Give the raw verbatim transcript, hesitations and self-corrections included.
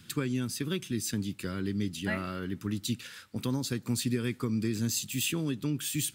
citoyens. C'est vrai que les syndicats, les médias, ouais. les politiques ont tendance à être considérés comme des institutions et donc suspects